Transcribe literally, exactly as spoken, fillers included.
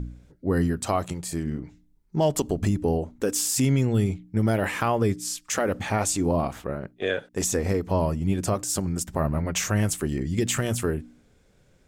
where you're talking to multiple people that seemingly, no matter how they try to pass you off, right? Yeah. They say, hey, Paul, you need to talk to someone in this department. I'm going to transfer you. You get transferred.